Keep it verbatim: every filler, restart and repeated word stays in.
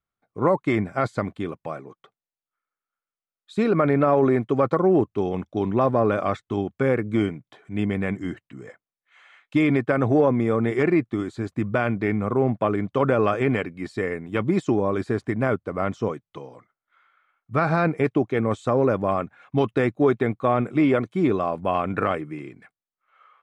Rockin äs äm-kilpailut. Silmäni nauliintuvat ruutuun, kun lavalle astuu Per Gynt-niminen yhtye. Kiinnitän huomioni erityisesti bändin rumpalin todella energiseen ja visuaalisesti näyttävään soittoon. Vähän etukenossa olevaan, mutta ei kuitenkaan liian kiilaavaan driveen.